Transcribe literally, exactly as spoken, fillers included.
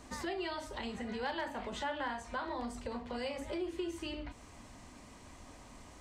sueños, a incentivarlas, a apoyarlas. Vamos, que vos podés. Es difícil.